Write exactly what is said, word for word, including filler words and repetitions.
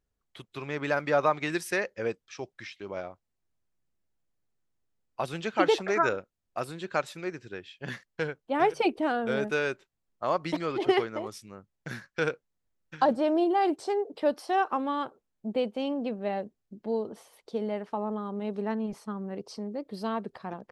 tutturmayı bilen bir adam gelirse evet çok güçlü bayağı. Az önce Bir de ka- karşımdaydı. Az önce karşımdaydı Thresh. gerçekten Evet mi? evet. Ama bilmiyordu çok oynamasını. Acemiler için kötü ama dediğin gibi bu skill'leri falan almayı bilen insanlar için de güzel bir karakter.